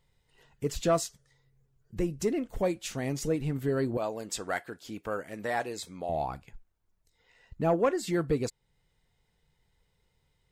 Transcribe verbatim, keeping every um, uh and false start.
It's just, they didn't quite translate him very well into Record Keeper, and that is Mog. Now, what is your biggest...